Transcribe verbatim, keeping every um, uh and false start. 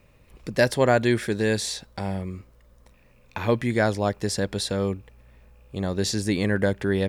But that's what I do for this. Um, I hope you guys like this episode. You know, this is the introductory